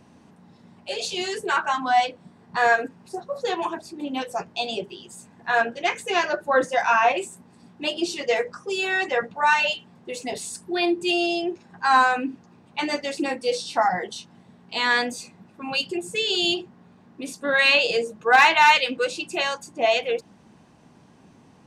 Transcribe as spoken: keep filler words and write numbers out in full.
Issues, knock on wood. Um, so hopefully I won't have too many notes on any of these. Um, the next thing I look for is their eyes, making sure they're clear, they're bright, there's no squinting, um, and that there's no discharge. And from what you can see, Miss Beret is bright-eyed and bushy-tailed today. There's